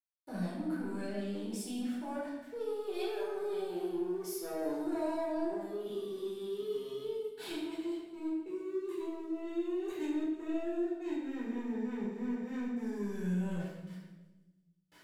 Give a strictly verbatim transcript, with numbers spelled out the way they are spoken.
I'm crazy for feeling so lonely.